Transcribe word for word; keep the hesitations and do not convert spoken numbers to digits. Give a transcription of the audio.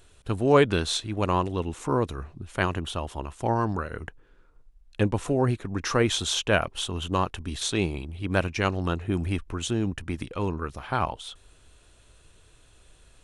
To avoid this, he went on a little further and found himself on a farm road. And before he could retrace his steps so as not to be seen, he met a gentleman whom he presumed to be the owner of the house.